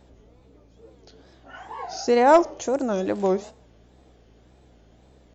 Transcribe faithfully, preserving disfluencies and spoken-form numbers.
сериал черная любовь